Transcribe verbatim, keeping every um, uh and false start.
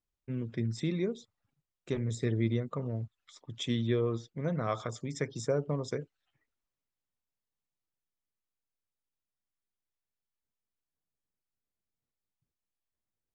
utensilios que me servirían como pues, cuchillos, una navaja suiza quizás, no lo sé.